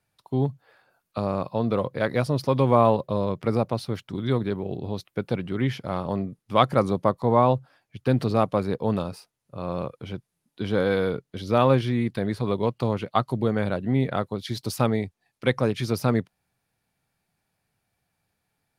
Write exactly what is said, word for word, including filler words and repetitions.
Uh, Ondro, ja, ja som sledoval uh, predzápasové štúdio, kde bol host Peter Ďuriš a on dvakrát zopakoval, že tento zápas je o nás. Uh, že, že, že záleží ten výsledok od toho, že ako budeme hrať my, ako čisto sami, v preklade čisto sami